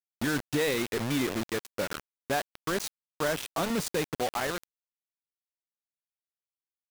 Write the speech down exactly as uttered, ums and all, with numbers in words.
your day immediately gets better. That crisp, fresh, unmistakable Irish